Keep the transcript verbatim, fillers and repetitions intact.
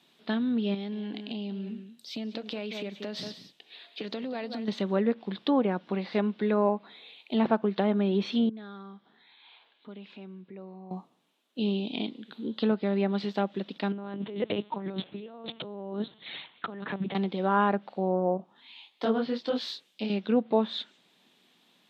También eh, siento que hay ciertos, ciertos lugares donde se vuelve cultura, por ejemplo, en la Facultad de Medicina, por ejemplo, eh, que lo que habíamos estado platicando antes, eh, con los pilotos, con los capitanes de barco, todos estos eh, grupos